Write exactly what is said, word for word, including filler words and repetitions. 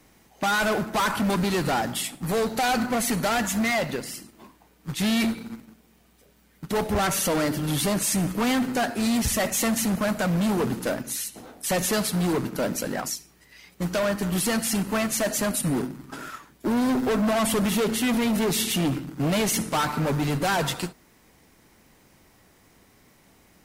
para o P A C Mobilidade, voltado para cidades médias de população entre duzentos e cinquenta e setecentos e cinquenta mil habitantes. setecentos mil habitantes, aliás. Então, entre duzentos e cinquenta e setecentos mil. O, o nosso objetivo é investir nesse P A C Mobilidade, que